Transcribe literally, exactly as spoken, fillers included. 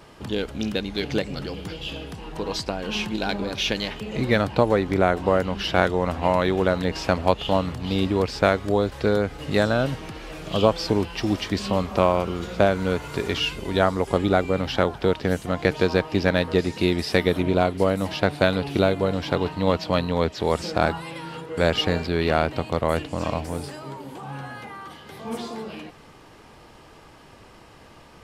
hogy minden idők legnagyobb korosztályos világversenye. Igen, a tavalyi világbajnokságon, ha jól emlékszem, hatvannégy ország volt jelen. Az abszolút csúcs viszont a felnőtt, és ugye ámlok a világbajnokságok történetében kétezer-tizenegy. évi szegedi világbajnokság, felnőtt világbajnokságot nyolcvannyolc ország versenyzői álltak a rajtvonalhoz.